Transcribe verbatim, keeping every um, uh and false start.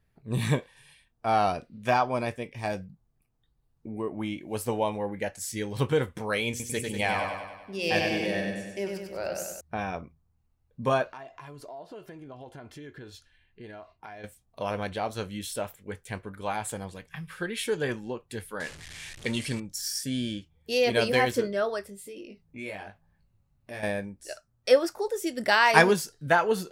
uh, that one I think had we was the one where we got to see a little bit of brain sticking out. Yeah, at the end. It was gross. Um, but I, I was also thinking the whole time too, because you know I've a lot of my jobs I've used stuff with tempered glass, and I was like, I'm pretty sure they look different, and you can see. Yeah, you know, but you have to a, know what to see. Yeah, and it was cool to see the guy. I was that was